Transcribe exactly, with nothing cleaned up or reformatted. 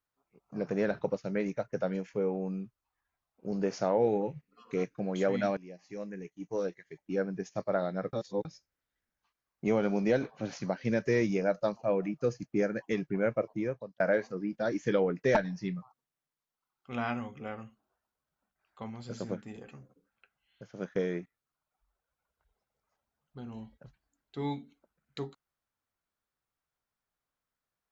La tenía las Copas Américas, que también fue un, un desahogo, que es como ya una Sí, validación del equipo de que efectivamente está para ganar cosas. Y bueno, el Mundial, pues imagínate llegar tan favoritos y pierde el primer partido contra Arabia Saudita y se lo voltean encima. claro, claro. ¿Cómo se Eso fue, sintieron? eso fue heavy. Bueno, tú, tú